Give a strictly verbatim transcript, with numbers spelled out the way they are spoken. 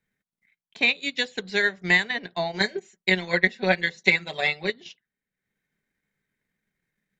Can't you just observe men and omens in order to understand the language?